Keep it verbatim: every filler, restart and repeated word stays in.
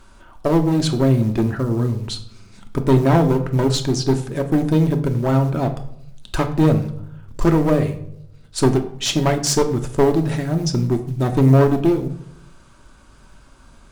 Always rained in her rooms, but they now looked most as if everything had been wound up, tucked in, put away, so that she might sit with folded hands and with nothing more to do.